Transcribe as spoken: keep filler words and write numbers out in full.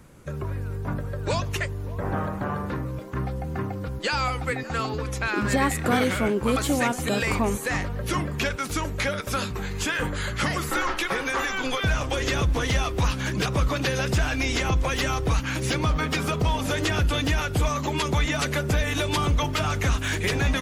Okay. Y'all already know what time it is. Just got it from Gucci Wap dot com. Napa kwendela chani yapa yapa sema baby zapoza nyato nyato kumango yaka taila mango blaka.